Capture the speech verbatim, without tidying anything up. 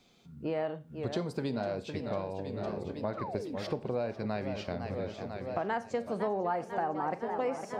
Jer, jer, po čemu ste vi najjači kao marketplace? Što prodajete najviše? Pa nas često zovu lifestyle marketplace,